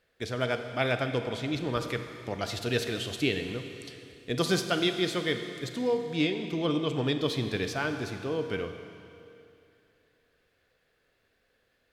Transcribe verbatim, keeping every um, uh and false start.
que se valga, valga tanto por sí mismo más que por las historias que lo sostienen, ¿no? Entonces también pienso que estuvo bien, tuvo algunos momentos interesantes y todo, pero